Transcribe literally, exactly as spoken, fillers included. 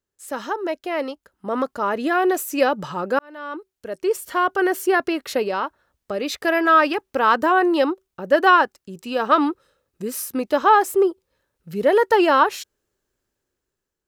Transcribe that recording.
सः मेक्यानिक् मम कार्यानस्य भागानां प्रतिस्थापनस्य अपेक्षया परिष्करणाय प्राधान्यम् अददात् इति अहं विस्मितः अस्मि। विरलतया